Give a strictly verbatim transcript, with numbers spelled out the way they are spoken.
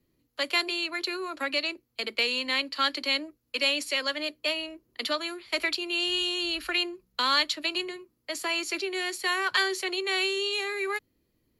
But candy were two targeted at a bay nine ton to ten, a day say eleven at a and twelve at thirteen a fourteen, uh, twenty, a size sixteen, a seventy nine.